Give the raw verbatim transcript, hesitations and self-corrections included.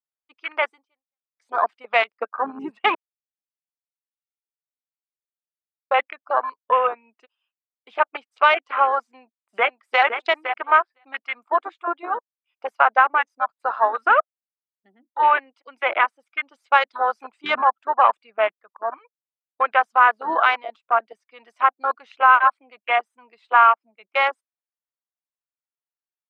Die Kinder sind hier auf die Welt gekommen, die sind auf die Welt gekommen und ich habe mich zweitausendsechs selbstständig gemacht mit dem Fotostudio. Das war damals noch zu Hause mhm. und unser erstes Kind ist zweitausendvier im Oktober auf die Welt gekommen. Und das war so ein entspanntes Kind. Es hat nur geschlafen, gegessen, geschlafen, gegessen.